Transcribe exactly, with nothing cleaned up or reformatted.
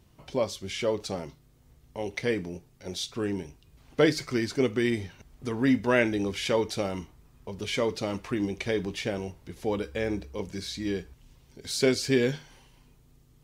Plus with Showtime on cable and streaming. Basically, it's going to be the rebranding of Showtime, of the Showtime Premium Cable channel before the end of this year. It says here